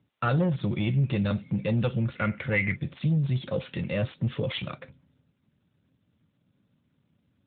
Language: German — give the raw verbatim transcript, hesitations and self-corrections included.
Alle soeben genannten Änderungsanträge beziehen sich auf den ersten Vorschlag.